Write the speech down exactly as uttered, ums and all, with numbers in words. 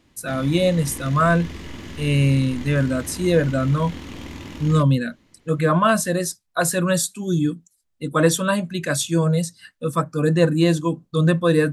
¿Está bien? ¿Está mal? Eh, de verdad, sí, de verdad, no. No, mira, lo que vamos a hacer es hacer un estudio de cuáles son las implicaciones, los factores de riesgo, dónde podrías